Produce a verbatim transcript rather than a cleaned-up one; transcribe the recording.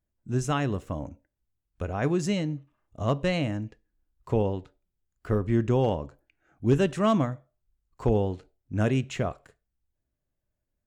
the xylophone. But I was in a band called Curb Your Dog with a drummer called Nutty Chuck.